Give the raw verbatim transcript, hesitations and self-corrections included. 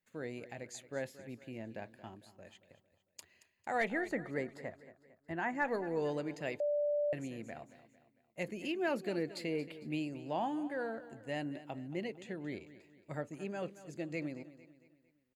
free at expressvpn dot com slash kip. All right, here's a great tip. And I have a rule, let me tell you, send me email. If the email is going to take me longer than a minute to read, or if the email is going to take me